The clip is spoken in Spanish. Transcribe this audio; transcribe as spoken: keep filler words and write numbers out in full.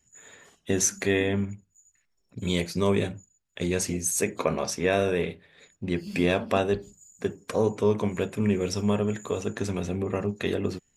Es que mi exnovia, ella sí se conocía de, de pie a pa de, de todo, todo completo el universo Marvel, cosa que se me hace muy raro que ella lo supiera.